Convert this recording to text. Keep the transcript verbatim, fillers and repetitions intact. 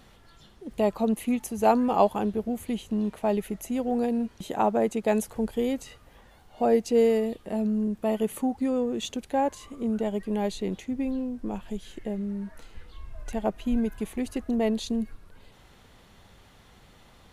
Da kommt viel zusammen, auch an beruflichen Qualifizierungen. Ich arbeite ganz konkret heute ähm, bei Refugio Stuttgart in der Regionalstelle in Tübingen, mache ich ähm, Therapie mit geflüchteten Menschen.